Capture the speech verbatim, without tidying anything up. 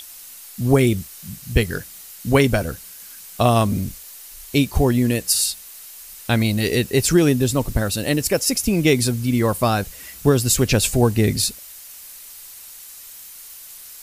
way bigger, way better. Um, eight core units. I mean, it, it's really, there's no comparison. And it's got sixteen gigs of D D R five, whereas the Switch has four gigs.